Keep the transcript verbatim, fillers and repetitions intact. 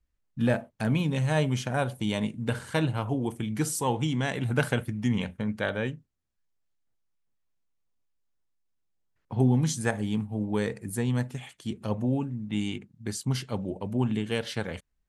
لا أمينة هاي مش عارفة، يعني دخلها هو في القصة وهي ما إلها دخل في الدنيا، فهمت علي؟ هو مش زعيم، هو زي ما تحكي أبوه اللي، بس مش أبوه، أبوه اللي غير شرعي.